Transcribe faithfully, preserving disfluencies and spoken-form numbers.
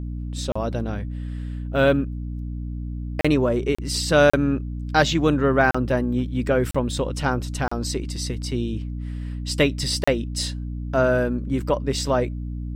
So I don't know. Um, anyway, it's um, as you wander around and you, you go from sort of town to town, city to city, state to state. Um, you've got this like